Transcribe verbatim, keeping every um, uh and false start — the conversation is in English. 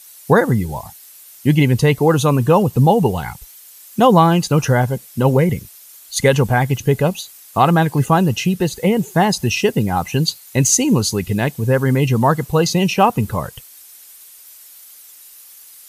wherever you are. You can even take orders on the go with the mobile app. No lines, no traffic, no waiting. Schedule package pickups, automatically find the cheapest and fastest shipping options, and seamlessly connect with every major marketplace and shopping cart.